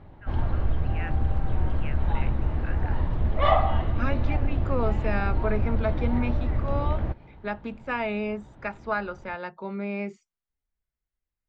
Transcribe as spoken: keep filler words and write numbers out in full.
Ay, qué rico. O sea, por ejemplo, aquí en México la pizza es casual, o sea, la comes